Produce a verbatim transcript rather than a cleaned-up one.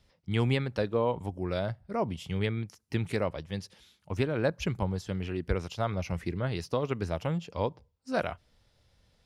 nie umiemy tego w ogóle robić, nie umiemy tym kierować, więc o wiele lepszym pomysłem, jeżeli dopiero zaczynamy naszą firmę, jest to, żeby zacząć od zera.